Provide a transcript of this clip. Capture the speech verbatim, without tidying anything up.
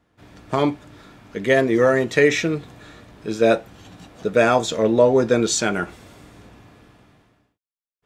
pump. Again, the orientation is that the valves are lower than the center.